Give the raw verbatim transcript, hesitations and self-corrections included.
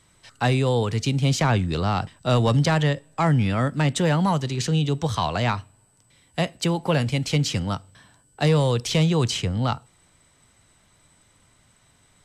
哎呦，这今天下雨了，呃，我们家这二女儿卖遮阳帽的这个生意就不好了呀。哎，结果过两天天晴了，哎呦，天又晴了。